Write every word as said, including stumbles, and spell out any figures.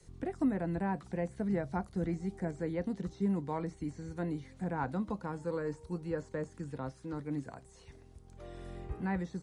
Prekomeran rad predstavlja faktor rizika za jednu trećinu bolesti izazvanih radom, pokazala je studija Svetske zdravstvene organizacije. Najviše